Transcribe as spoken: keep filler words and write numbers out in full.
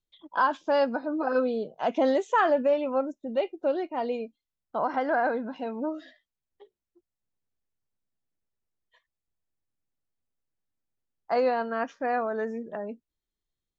عارفاه، بحبه قوي، كان لسه على بالي برضه، تصدقي كنت اقولك عليه. هو حلو قوي، بحبه. ايوه انا عارفاه، هو لذيذ قوي.